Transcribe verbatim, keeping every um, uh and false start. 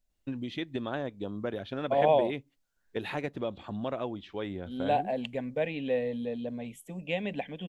بيشد معايا الجمبري عشان انا بحب اه. ايه، الحاجه تبقى محمره قوي شويه، فاهم؟ لا الجمبري ل... ل... لما يستوي جامد لحمته